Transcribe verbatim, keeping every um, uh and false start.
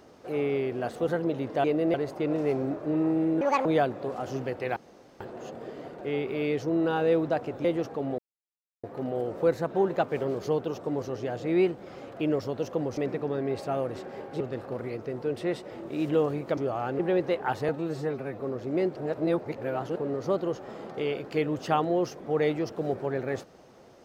Eh, las fuerzas militares tienen, tienen en un lugar muy alto a sus veteranos. Eh, es una deuda que tienen ellos como, como fuerza pública, pero nosotros como sociedad civil y nosotros como, como administradores del corriente. Entonces, y lógica ciudadana, simplemente hacerles el reconocimiento con nosotros, eh, que luchamos por ellos como por el resto.